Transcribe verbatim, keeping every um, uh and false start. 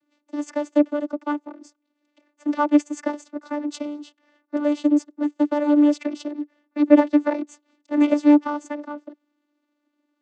to discuss their political platforms. Some topics discussed were climate change, relations with the federal administration, reproductive rights, and the Israel-Palestine conflict.